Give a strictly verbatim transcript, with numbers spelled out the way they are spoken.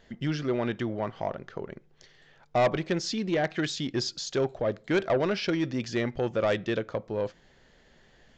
We usually want to do one hot encoding. Uh, but you can see the accuracy is still quite good. I want to show you the example that I did a couple of